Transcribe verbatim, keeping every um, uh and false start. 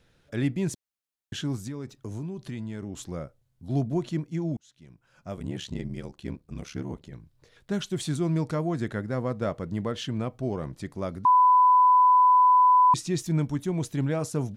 Лебинский решил сделать внутреннее русло глубоким и узким, а внешнее мелким, но широким. Так что в сезон мелководья, когда вода под небольшим напором текла к естественным путем устремлялся в